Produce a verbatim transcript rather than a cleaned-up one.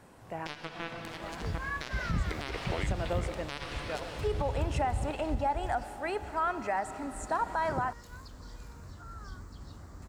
that. Some of those have been go. People interested in getting a free prom dress can stop by Las